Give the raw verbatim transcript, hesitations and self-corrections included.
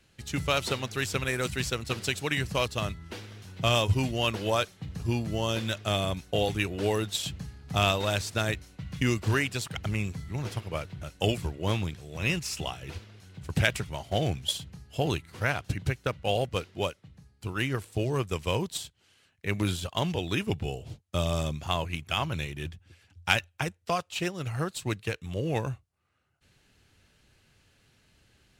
two five seven one three seven eight zero three seven seven six. What are your thoughts on uh, who won what, who won um, all the awards uh, last night? You agree? Just, I mean, you want to talk about an overwhelming landslide for Patrick Mahomes. Holy crap. He picked up all but, what, three or four of the votes? It was unbelievable um, how he dominated. I, I thought Jalen Hurts would get more.